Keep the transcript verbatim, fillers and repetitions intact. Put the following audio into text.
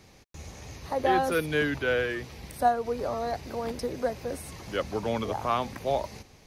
Hey guys. It's a new day. So we are going to breakfast. Yep, we're going to the farm,